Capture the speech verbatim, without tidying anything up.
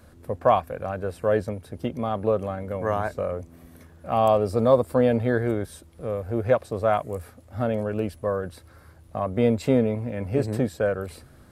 for profit. I just raise them to keep my bloodline going. Right. So uh, there's another friend here who's uh, who helps us out with hunting release birds, uh, Ben Tuning and his mm-hmm. two setters.